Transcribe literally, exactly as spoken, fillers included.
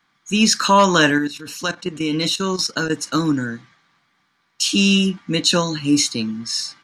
These call letters reflected the initials of its owner, T. Mitchell Hastings.